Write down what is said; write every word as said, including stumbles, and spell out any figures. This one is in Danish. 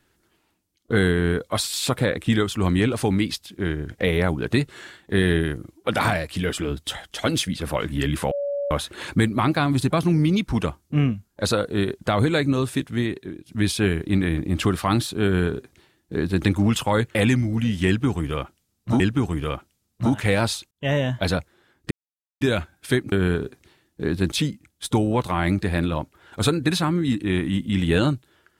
Øh, og så kan Achilleus slå ham ihjel og få mest øh, ære ud af det. Øh, og der har Achilleus slået tonsvis af folk ihjel i for også. Men mange gange, hvis det er bare sådan nogle miniputter, mm. altså, øh, der er jo heller ikke noget fedt ved, hvis øh, en, en Tour de France, øh, den, den gule trøje, alle mulige hjælperyttere, uh. hjælperyttere, who cares? Ja, ja. Altså, det der fem, øh, den ti store drenge, det handler om. Og sådan, det er det samme i, øh, i Iliaden.